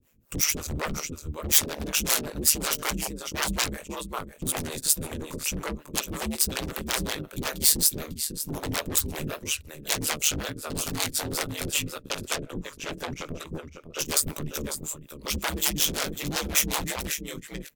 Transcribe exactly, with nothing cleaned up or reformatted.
tuż nad wyborami, tuż nad wyborami, śladami na krzyżach, na misji zaczyna chodzić, zaczyna rozmawiać, rozmawiać. Rozmawiać z systemem, potrzebnego, potrzebnego, niecnego, niecnego, jakiś system, jakiś system, ale po prostu najlepszy, jak zawsze, jak zawsze, jak zawsze, jak się zapytać, jak się tam czerpać, też jasno policzą, jasno policzą. Może tam być, że nie musimy, nie musimy nie uśmiech.